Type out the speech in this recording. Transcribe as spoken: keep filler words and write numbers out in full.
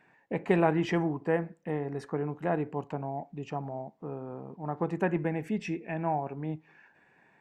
è che la ricevute, eh, le scorie nucleari portano, diciamo, eh, una quantità di benefici enormi